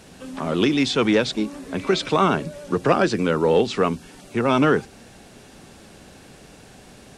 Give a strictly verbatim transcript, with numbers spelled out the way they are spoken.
are Lily Sobieski and Chris Klein, reprising their roles from Here on Earth.